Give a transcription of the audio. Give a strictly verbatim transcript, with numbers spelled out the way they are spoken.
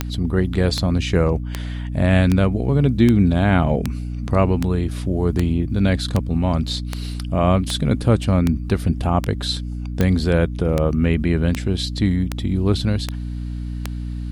some great guests on the show. And uh, what we're going to do now, probably for the, the next couple months, uh, I'm just going to touch on different topics, things that uh, may be of interest to, to you listeners.